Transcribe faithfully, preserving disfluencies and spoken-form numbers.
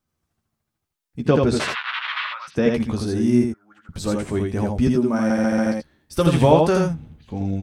Então, pessoal, técnicos aí, o episódio foi interrompido, mas estamos de volta com